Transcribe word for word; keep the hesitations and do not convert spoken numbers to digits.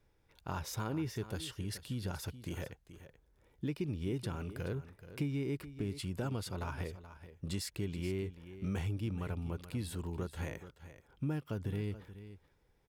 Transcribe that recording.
آسانی سے تشخیص کی جا سکتی ہے، لیکن یہ جان کر کہ یہ ایک پیچیدہ مسئلہ ہے جس کے لیے مہنگی مرمت کی ضرورت ہے، میں قدرے